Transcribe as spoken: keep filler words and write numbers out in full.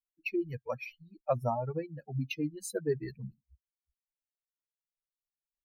obyčejně plaší a zároveň neobyčejně sebevědomý.